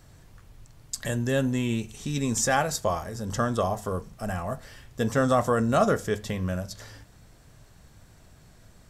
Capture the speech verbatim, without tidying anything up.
and then the heating satisfies and turns off for an hour, then turns on for another fifteen minutes.